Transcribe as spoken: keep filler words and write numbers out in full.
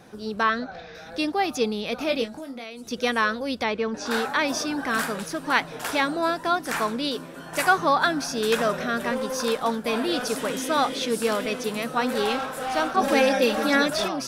疑望。经过一年的体能训练，一家人为台中市爱心家园出发，骑满九十公里。十九号暗时，落卡嘉义市王殿里一会所受到热情的欢迎，全国会弟兄唱。